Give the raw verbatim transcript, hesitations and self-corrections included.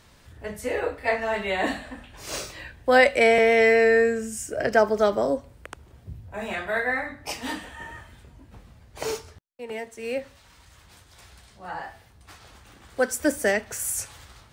A toque? I have no idea. What is a double-double? A hamburger? Hey, Nancy. What? What's the six?